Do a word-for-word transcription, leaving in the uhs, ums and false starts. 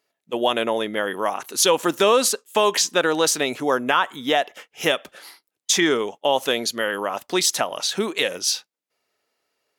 the one and only Mary Roth. So for those folks that are listening who are not yet hip to all things Mary Roth, please tell us, who is